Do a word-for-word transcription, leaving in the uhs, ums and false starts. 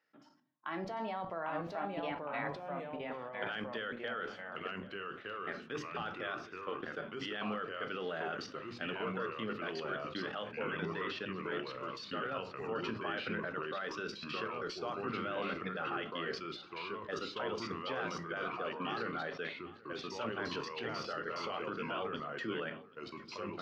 I'm Danielle Burrow I'm from Danielle VMware. Burrow from VMware. And I'm Derek Harris. And I'm Derek Harris. And this podcast is focused on VMware Pivotal Labs and a VMware team of experts due to help organizations, startups, Fortune five hundred enterprises to shift their software development into high gear. As the title suggests, that entails modernizing, as well as sometimes just kickstarting software development tooling.